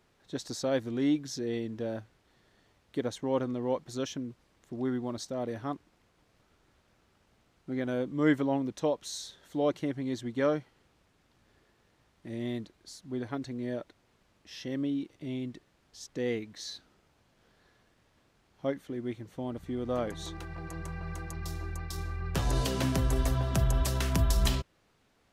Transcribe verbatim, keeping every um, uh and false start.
just to save the legs and uh, get us right in the right position for where we want to start our hunt. We're going to move along the tops, fly camping as we go, and we're hunting out chamois and stags. Hopefully we can find a few of those.